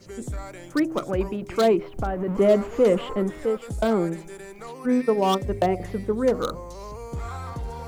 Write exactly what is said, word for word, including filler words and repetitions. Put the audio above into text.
frequently be traced by the dead fish and fish bones strewed along the banks of the river.